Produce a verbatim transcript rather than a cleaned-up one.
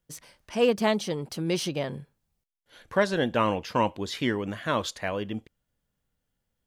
Pay attention to Michigan. President Donald Trump was here when the House tallied impeachment.